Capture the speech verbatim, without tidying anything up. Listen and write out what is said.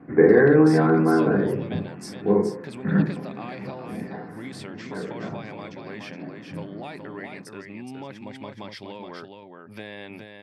Barely on my leg. Minutes. Because when we look at the eye health research for photobiomodulation, the light irradiance is much, much, much, much lower than